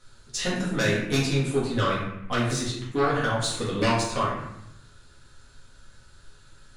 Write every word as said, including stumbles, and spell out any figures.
tenth of May eighteen forty-nine, I visited your house for the last time.